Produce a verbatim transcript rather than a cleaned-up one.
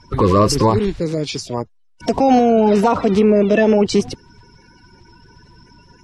Козацтво. Козачество. В такому заході ми беремо участь